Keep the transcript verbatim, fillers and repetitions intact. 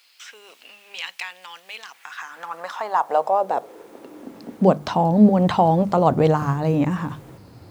คือมีอาการนอนไม่หลับอะค่ะนอนไม่ค่อยหลับแล้วก็แบบปวดท้องมวนท้องตลอดเวลาอะไรอย่างเงี้ยค่ะ